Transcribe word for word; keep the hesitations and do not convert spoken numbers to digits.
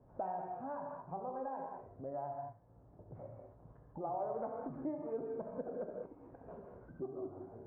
แต่ถ้าทำแล้วไม่ได้ไม่ไงเราจะไม่ต้องที่อื่น